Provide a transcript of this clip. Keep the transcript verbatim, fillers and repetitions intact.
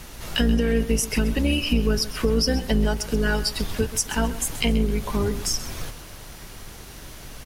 Under this company he was frozen and not allowed to put out any records.